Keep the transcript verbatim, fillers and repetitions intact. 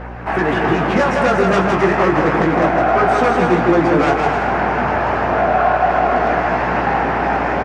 Finish. He just does enough to get it over the keeper, but certainly be pleased with that.